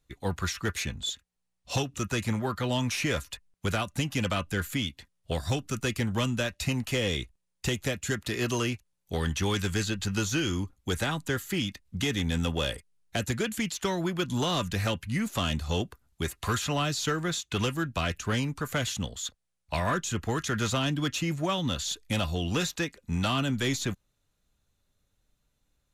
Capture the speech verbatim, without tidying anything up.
or prescriptions. Hope that they can work a long shift without thinking about their feet, or hope that they can run that ten K, take that trip to Italy, or enjoy the visit to the zoo without their feet getting in the way. At the Good Feet store, we would love to help you find hope with personalized service delivered by trained professionals. Our arch supports are designed to achieve wellness in a holistic, non-invasive